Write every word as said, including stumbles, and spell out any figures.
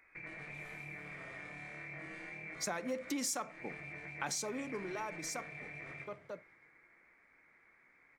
sa ƴetti sappo a sawi ɗum laabi sappo totta